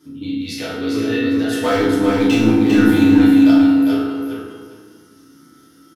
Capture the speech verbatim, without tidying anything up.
You, you just gotta look at it, and that's why, that's why we do interview, interview, uh,